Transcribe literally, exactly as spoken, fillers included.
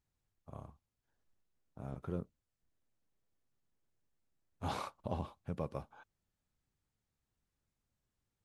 아, 아, 그런, 어, 해봐봐.